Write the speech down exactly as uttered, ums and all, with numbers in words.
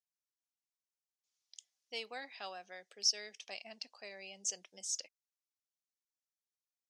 They were, however, preserved by antiquarians and mystics.